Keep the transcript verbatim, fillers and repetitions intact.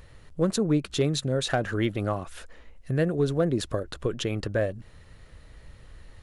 Once a week, Jane's nurse had her evening off, and then it was Wendy's part to put Jane to bed.